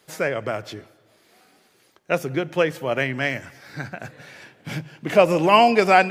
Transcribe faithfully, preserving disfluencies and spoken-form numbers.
say about you. That's a good place for an amen. Because as long as I,